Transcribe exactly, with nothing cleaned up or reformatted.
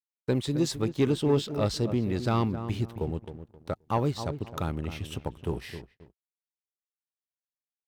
تمہِ سٕندِس ؤکیٖلس اوس اعصابی نظام بِہِتھ گومُت تہٕ اوے سپُد کامہِ نِش سُبکدوش۔